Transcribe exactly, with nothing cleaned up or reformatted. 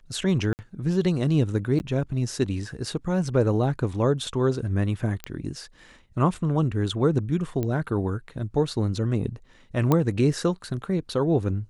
A stranger visiting any of the great Japanese cities is surprised by the lack of large stores and manufactories, and often wonders where the beautiful lacquer work and porcelains are made, and where the gay silks and crepes are woven.